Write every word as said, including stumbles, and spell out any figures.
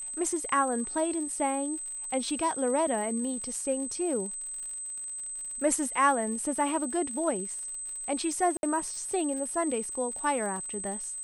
Missus Allen played and sang, and she got Loretta and me to sing too. Missus Allen says I have a good voice, and she says I must sing in the Sunday school choir after this.